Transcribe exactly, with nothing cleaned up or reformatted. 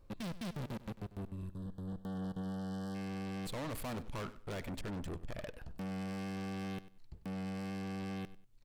So I want to find a part that I can turn into a pad.